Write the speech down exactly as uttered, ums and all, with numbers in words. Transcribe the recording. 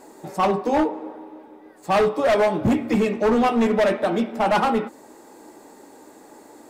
ফালতু ফালতু এবং ভিত্তিহীন অনুমান নির্ভর একটা মিথ্যা ডাহা মিথ্যা